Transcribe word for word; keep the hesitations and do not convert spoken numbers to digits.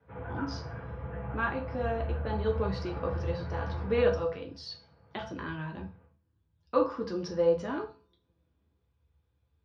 Maar ik, uh, ik ben heel positief over het resultaat. Dus probeer dat ook eens. Echt een aanrader. Ook goed om te weten.